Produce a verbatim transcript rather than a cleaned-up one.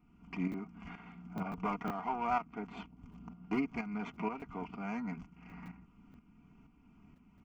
to you. Uh, but our whole outfit's deep in this political thing, and